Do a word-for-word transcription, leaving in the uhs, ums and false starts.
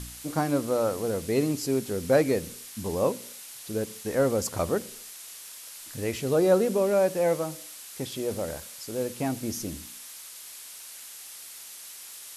some kind of a, whether a bathing suit or a beged below, so that the erva is covered. So that it can't be seen.